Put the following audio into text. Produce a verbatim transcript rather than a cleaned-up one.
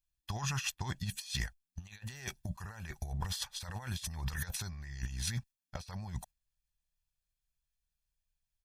То же, что и все. Негодяи украли образ, сорвали с него драгоценные ризы, а саму икону